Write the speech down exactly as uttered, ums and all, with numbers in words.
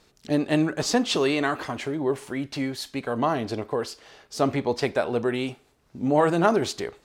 And, and essentially, in our country, we're free to speak our minds. And of course, some people take that liberty more than others do.